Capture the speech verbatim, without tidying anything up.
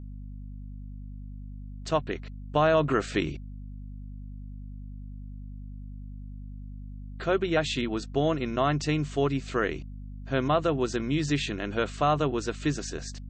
Topic: Biography. Kobayashi was born in nineteen forty-three. Her mother was a musician and her father was a physicist.